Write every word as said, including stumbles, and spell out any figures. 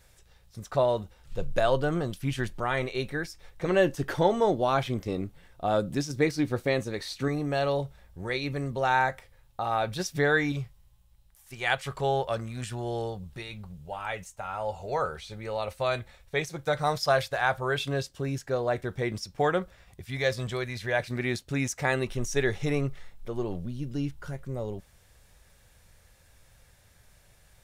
It's called The Beldam and features Brian Akers. Coming out of Tacoma, Washington. Uh, this is basically for fans of extreme metal, Raven Black, uh, just very theatrical, unusual, big, wide style horror. Should be a lot of fun. Facebook.com slash The Apparitionist. Please go like their page and support them. If you guys enjoy these reaction videos, please kindly consider hitting the little weed leaf, clicking the little